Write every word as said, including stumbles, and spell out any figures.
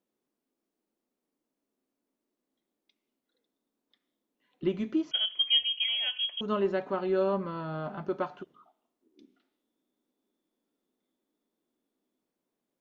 Les guppies, ça se trouve dans les aquariums euh, un peu partout.